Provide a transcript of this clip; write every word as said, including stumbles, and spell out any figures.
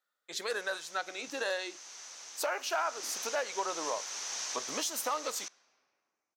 And she made a neder she's not going to eat today. Tzarech Shabbos. So for that, you go to the Rav. But the Mishnah is telling us you